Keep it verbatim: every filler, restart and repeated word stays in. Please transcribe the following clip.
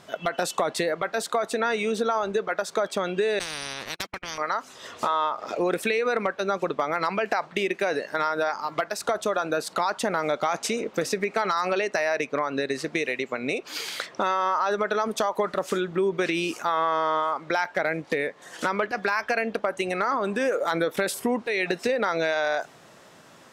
பட்டர்ஸ்காட்சு பட்டர்ஸ்காட்ச்னா யூஸ்வலாக வந்து பட்டர்ஸ்காட்ச் வந்து என்ன பண்ணுவாங்கன்னா ஒரு ஃப்ளேவர் மட்டும்தான் கொடுப்பாங்க. நம்மள்ட்ட அப்படி இருக்காது. நான் அந்த பட்டர்ஸ்காட்சோட அந்த ஸ்காட்சை நாங்கள் காய்ச்சி ஸ்பெசிஃபிக்காக நாங்களே தயாரிக்கிறோம் அந்த ரெசிபி ரெடி பண்ணி. அது மட்டும் இல்லாமல் choco truffle, blueberry, black currant. நம்மள்ட்ட பிளாக் கரண்ட் பார்த்திங்கன்னா வந்து அந்த ஃப்ரெஷ் ஃப்ரூட்டை எடுத்து நாங்கள்